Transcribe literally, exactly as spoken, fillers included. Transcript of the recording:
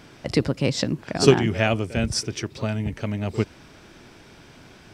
duplication going So on. Do you have events that you're planning and coming up with?